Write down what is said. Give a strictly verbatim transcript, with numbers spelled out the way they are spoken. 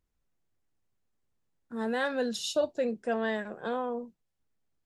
هنعمل شوبينج كمان اه.